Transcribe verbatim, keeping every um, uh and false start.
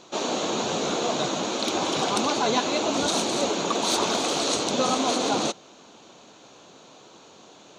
Kamu saya itu benar. Itu kamu apa?